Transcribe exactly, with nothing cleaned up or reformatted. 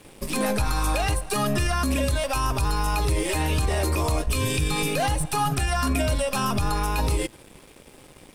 Estudia que le va a valer de codi. Estudia que le va a valer.